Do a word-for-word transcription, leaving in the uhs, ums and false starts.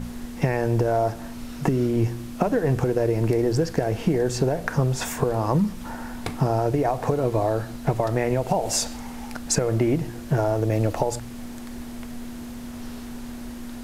And uh, the other input of that AND gate is this guy here, so that comes from uh, the output of our, of our manual pulse. So indeed, uh, the manual pulse